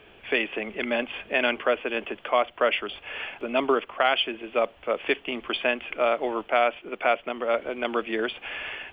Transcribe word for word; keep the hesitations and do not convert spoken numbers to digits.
facing immense and unprecedented cost pressures. The number of crashes is up uh, fifteen percent uh, over past, the past number uh, number of years.